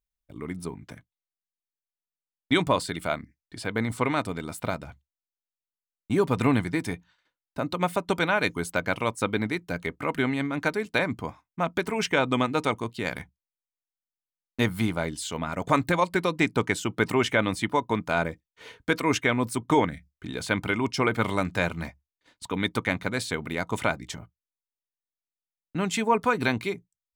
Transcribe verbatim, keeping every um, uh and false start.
all'orizzonte. Di un po', Serifan, ti sei ben informato della strada? Io, padrone, vedete, tanto m'ha fatto penare questa carrozza benedetta che proprio mi è mancato il tempo, ma Petrushka ha domandato al cocchiere. Evviva il somaro, quante volte t'ho detto che su Petrushka non si può contare. Petrushka è uno zuccone, piglia sempre lucciole per lanterne. Scommetto che anche adesso è ubriaco fradicio. Non ci vuol poi granché.